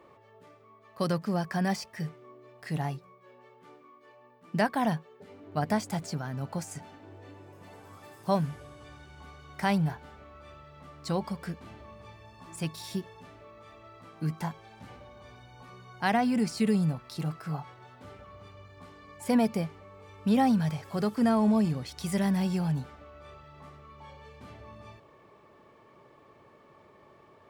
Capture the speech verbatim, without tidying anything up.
孤独は悲しく暗い。だから私たちは残す。本、絵画、彫刻、石碑、歌、あらゆる種類の記録を。せめて未来まで孤独な思いを引きずらないように。